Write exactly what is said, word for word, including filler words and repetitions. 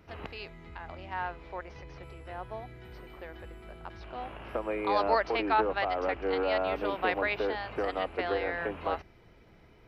ten feet. Uh, we have forty-six fifty available to clear for the obstacle. Somebody, I'll abort uh, takeoff if I detect roger, any unusual uh, vibrations, engine failure, lost.